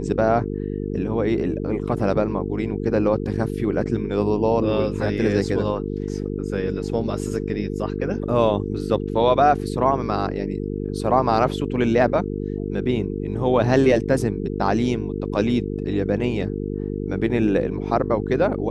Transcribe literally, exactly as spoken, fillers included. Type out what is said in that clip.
بقى اللي هو ايه ال- القتله بقى المأجورين وكده، اللي هو التخفي والقتل من الضلال اه والحاجات اللي زي زي اسمه كده. دوت، زي اللي اسمه مؤسس الجديد صح كده؟ اه بالظبط. فهو بقى في صراع مع يعني صراع مع نفسه طول اللعبة، ما بين ان هو هل يلتزم بالتعليم والتقاليد اليابانية ما بين ال- المحاربة وكده،